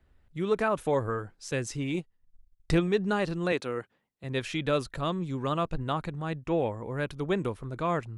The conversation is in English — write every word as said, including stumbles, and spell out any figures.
"You look out for her," says he, "till midnight and later, and if she does come, you run up and knock at my door or at the window from the garden.